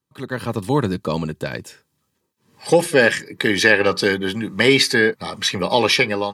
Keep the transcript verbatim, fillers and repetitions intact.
makkelijker gaat het worden de komende tijd? Grofweg kun je zeggen dat uh, dus nu de meeste, nou, misschien wel alle Schengenlanden